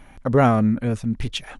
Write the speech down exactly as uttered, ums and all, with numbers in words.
a brown earthen pitcher.